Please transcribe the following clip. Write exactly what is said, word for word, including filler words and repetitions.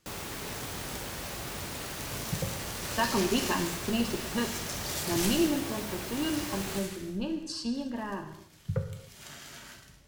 Takom dyk aan triest ik hut naar minimum temperaturen omtrent min tsien graden.